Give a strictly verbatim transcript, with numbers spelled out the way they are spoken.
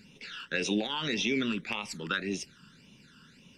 as long as humanly possible. That is,